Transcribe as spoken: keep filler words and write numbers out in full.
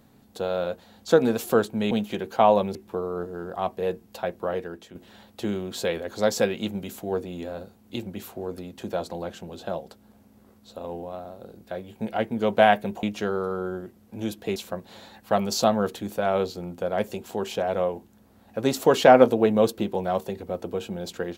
Uh, certainly the first may point you to columns or op-ed typewriter to to say that, because I said it even before the uh, even before the two thousand election was held. So uh, I, can, I can go back and major newspapers from from the summer of two thousand that I think foreshadow, at least foreshadow the way most people now think about the Bush administration.